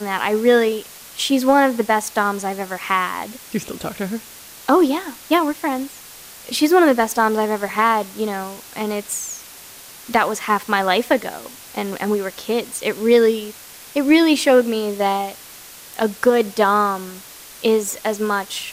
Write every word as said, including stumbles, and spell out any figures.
that. I really, she's one of the best doms I've ever had. Do you still talk to her? Oh, yeah. Yeah, we're friends. She's one of the best doms I've ever had, you know, and it's, that was half my life ago, and, and we were kids. It really, it really showed me that a good dom is as much